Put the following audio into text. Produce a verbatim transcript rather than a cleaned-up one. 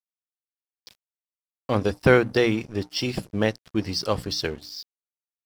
On the third day the chief met with his officers.